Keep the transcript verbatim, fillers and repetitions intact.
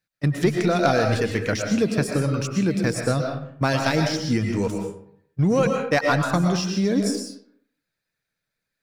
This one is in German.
Entwickler, äh, nicht Entwickler, Spieletesterinnen und Spieletester mal reinspielen durften. Nur der Anfang des Spiels